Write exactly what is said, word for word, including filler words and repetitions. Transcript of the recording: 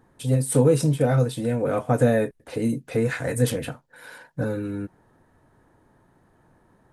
时间，所谓兴趣爱好的时间，我要花在陪陪孩子身上。